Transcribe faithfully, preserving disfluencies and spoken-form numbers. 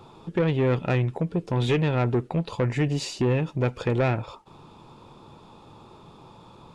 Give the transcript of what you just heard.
Le supérieur a une compétence générale de contrôle judiciaire d'après l'art.